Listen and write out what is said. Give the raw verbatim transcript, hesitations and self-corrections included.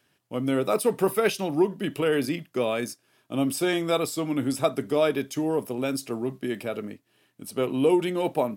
I'm there. That's what professional rugby players eat, guys. And I'm saying that as someone who's had the guided tour of the Leinster Rugby Academy. It's about loading up on